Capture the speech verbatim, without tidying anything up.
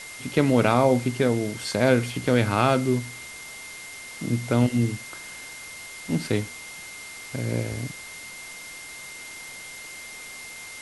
o que que é moral, o que que é o certo, o que que é o errado. Então, não sei. É,